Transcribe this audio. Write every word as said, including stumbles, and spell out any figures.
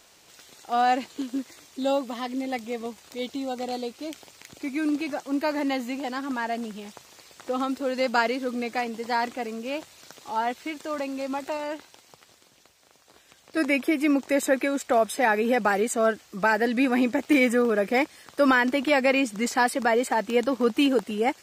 और लोग भागने लग गए वो पेटी वगैरह लेके, क्योंकि उनके उनका घर नज़दीक है ना, हमारा नहीं है। तो हम थोड़ी देर बारिश रुकने का इंतज़ार करेंगे और फिर तोड़ेंगे मटर। तो देखिए जी, मुक्तेश्वर के उस टॉप से आ गई है बारिश और बादल भी वहीं पर तेज हो रखे हैं। तो मानते कि अगर इस दिशा से बारिश आती है तो होती होती है,